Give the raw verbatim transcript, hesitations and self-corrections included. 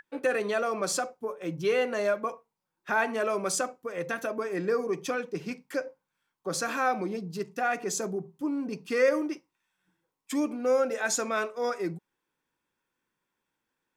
yontere nyalawma sappo e jeenayaɓo ha nyalawma sappo e tataɓo e lewru colte hikka ko saha mo yejjittaake sabu pundi kewndi cuudnondi asaman o e